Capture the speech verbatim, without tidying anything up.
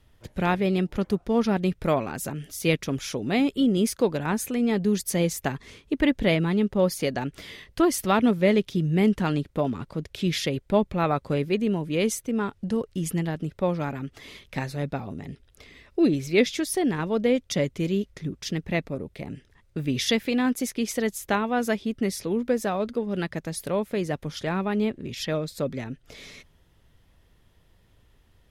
pravljenjem protupožarnih prolaza, sječom šume i niskog raslinja duž cesta i pripremanjem posjeda. To je stvarno veliki mentalni pomak od kiše i poplava koje vidimo u vijestima do iznenadnih požara, kazao je Baumann. U izvješću se navode četiri ključne preporuke. Više financijskih sredstava za hitne službe za odgovor na katastrofe i zapošljavanje više osoblja.